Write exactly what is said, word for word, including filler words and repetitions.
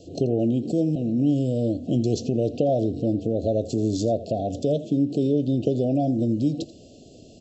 cronică, nu e îndestulătoare pentru a caracteriza cartea, fiindcă eu dintotdeauna am gândit